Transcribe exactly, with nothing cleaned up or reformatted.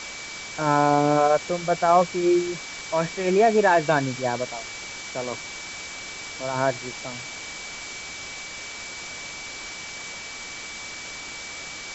आ, तुम बताओ कि ऑस्ट्रेलिया की राजधानी क्या है, बताओ। चलो, थोड़ा हार्ड पूछता हूँ।